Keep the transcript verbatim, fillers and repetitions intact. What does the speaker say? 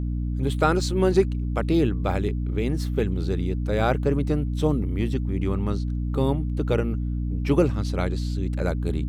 ہندوستانَس منٛزٕکۍ پٹیل بہلہِ وینس فلمہِ ذٔریعہٕ تیار کٔرمٕتین ژۄن میوزک ویڈیوَن منٛز کٲم تہٕ کٔرٕن جگل ہنسراجَس سۭتۍ اداکٲری۔